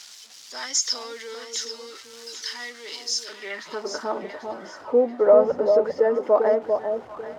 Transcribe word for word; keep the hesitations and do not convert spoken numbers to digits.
Dice told two Tyrese against the Count, who brought a success for X.